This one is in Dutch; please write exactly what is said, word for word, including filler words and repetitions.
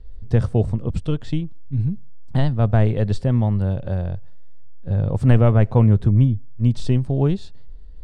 ten gevolge van obstructie. Mm-hmm. Hè, waarbij uh, de stembanden, uh, uh, of nee, waarbij coniotomie niet zinvol is.